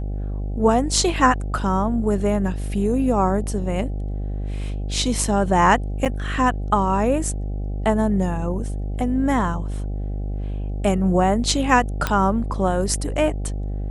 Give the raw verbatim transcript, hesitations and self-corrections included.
When she had come within a few yards of it, she saw that it had eyes and a nose and mouth. And when she had come close to it,